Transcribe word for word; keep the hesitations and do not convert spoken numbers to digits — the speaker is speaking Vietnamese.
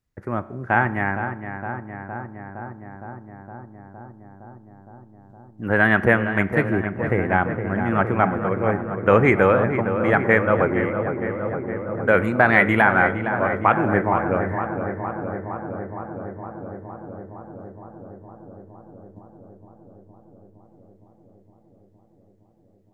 Nói chung là cũng khá là nhàn, khá là nhàn, khá là nhàn, khá là nhàn, khá là nhàn, khá là nhàn, khá là nhàn, khá là nhàn, khá là nhàn. Thời gian làm thêm mình thích gì mình có thể làm, nhưng nói chung là buổi tối thôi. Tớ thì tớ không đi làm thêm đâu, bởi vì đợt những ban ngày đi làm là quá đủ mệt mỏi rồi.